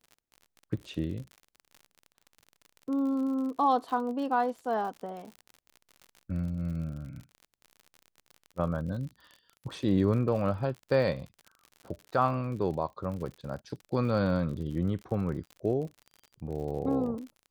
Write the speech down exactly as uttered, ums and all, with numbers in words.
그치. 음. 어 장비가 있어야 돼. 음. 그러면은 혹시 이 운동을 할 때 복장도 막 그런 거 있잖아. 축구는 이제 유니폼을 입고 뭐 음.